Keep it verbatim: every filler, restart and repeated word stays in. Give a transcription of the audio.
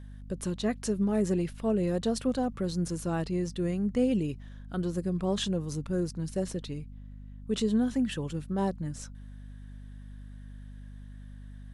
But such acts of miserly folly are just what our present society is doing daily under the compulsion of a supposed necessity, which is nothing short of madness.